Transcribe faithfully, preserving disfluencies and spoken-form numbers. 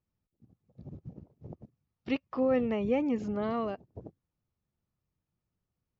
Прикольно, я не знала.